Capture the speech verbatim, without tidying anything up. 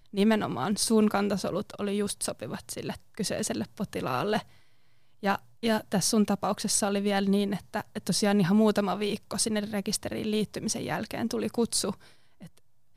nimenomaan sun kantasolut oli just sopivat sille kyseiselle potilaalle. Ja, ja tässä sun tapauksessa oli vielä niin, että, että tosiaan ihan muutama viikko sinne rekisteriin liittymisen jälkeen tuli kutsu, että